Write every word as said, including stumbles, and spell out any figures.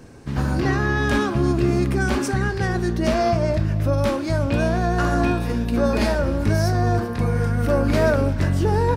Now here comes another day for your love, for your love, for your love.